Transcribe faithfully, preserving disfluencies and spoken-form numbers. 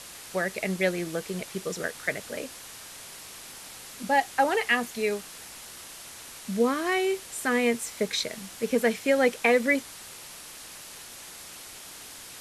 work and really looking at people's work critically. But I want to ask you, why science fiction? Because I feel like every